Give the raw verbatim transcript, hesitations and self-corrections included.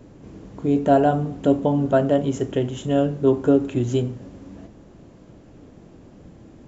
Kuih Talam Tepong Pandan is a Traditional Local Cuisine